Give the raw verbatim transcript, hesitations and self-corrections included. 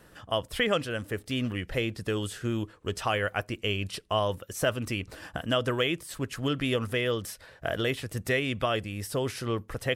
of three hundred fifteen will be paid to those who retire at the age of seventy. Uh, now, the rates, which will be unveiled uh, later today by the Social Protection